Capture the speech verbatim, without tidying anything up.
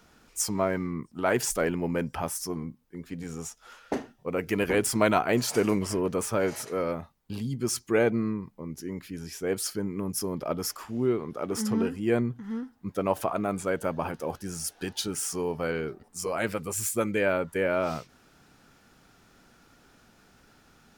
zu meinem Lifestyle im Moment passt. So irgendwie dieses, oder generell zu meiner Einstellung so, dass halt äh, Liebe spreaden und irgendwie sich selbst finden und so und alles cool und alles mhm. tolerieren. Mhm. Und dann auf der anderen Seite aber halt auch dieses Bitches so, weil so einfach, das ist dann der, der